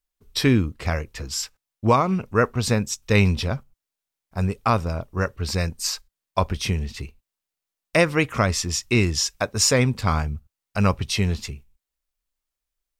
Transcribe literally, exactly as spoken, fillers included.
two characters. One represents danger and the other represents opportunity. Every crisis is, at the same time, an opportunity.